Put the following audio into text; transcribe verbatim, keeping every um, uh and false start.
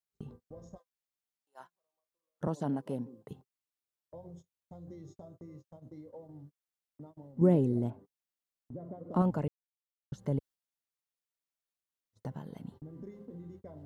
ja Rosanna Kemppi. Raille. Ankari ystävälleni.